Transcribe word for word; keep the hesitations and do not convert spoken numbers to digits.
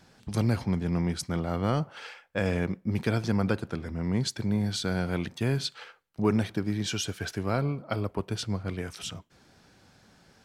που δεν έχουν διανομή στην Ελλάδα. Ε, μικρά διαμαντάκια τα λέμε εμείς, ταινίες ε, γαλλικές που μπορεί να έχετε δει ίσως σε φεστιβάλ, αλλά ποτέ σε μεγάλη αίθουσα.